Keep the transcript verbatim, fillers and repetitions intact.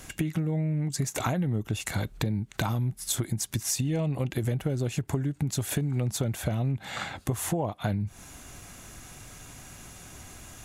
Darmspiegelung, sie ist eine Möglichkeit, den Darm zu inspizieren und eventuell solche Polypen zu finden und zu entfernen, bevor ein